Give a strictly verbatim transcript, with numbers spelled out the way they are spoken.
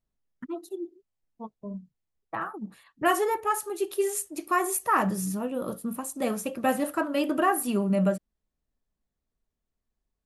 Ai, que legal. Tá. Brasília é próximo de, quis- de quais estados? Olha, eu não faço ideia. Eu sei que Brasília fica no meio do Brasil, né?